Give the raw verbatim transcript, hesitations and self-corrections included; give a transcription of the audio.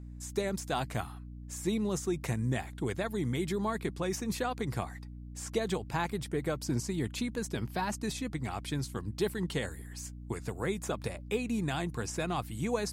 Stamps dot com. Seamlessly connect with every major marketplace and shopping cart. Schedule package pickups and see your cheapest and fastest shipping options from different carriers, with rates up to eighty-nine percent off U S